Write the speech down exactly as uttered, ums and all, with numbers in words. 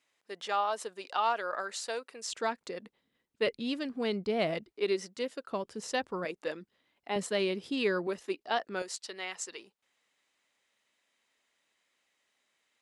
The jaws of the otter are so constructed that even when dead, it is difficult to separate them, as they adhere with the utmost tenacity.